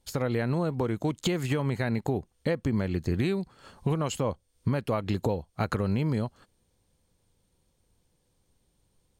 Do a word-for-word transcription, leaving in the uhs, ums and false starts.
Αυστραλιανού Εμπορικού και Βιομηχανικού Επιμελητηρίου, γνωστό με το αγγλικό ακρονίμιο